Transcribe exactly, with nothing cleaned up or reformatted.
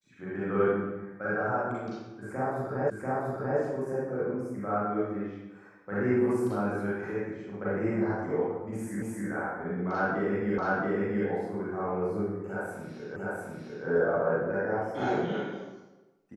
Ich will den Leuten, weil da hatten, es gab so dreißig, es gab so dreißig Prozent bei uns, die waren wirklich, bei denen wusste man, es wird kritisch. Und bei denen hat die auch nichts, nichts gesagt, wenn die mal irgendwie, mal irgendwie ausprobiert haben oder so, klassisch, klassisch, äh, aber da gab es